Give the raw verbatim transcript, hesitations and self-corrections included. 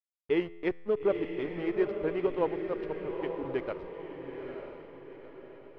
এই এথনোগ্রাফিতে মেয়েদের শ্রেণীগত অবস্থান সম্পর্কে উল্লেখ আছে।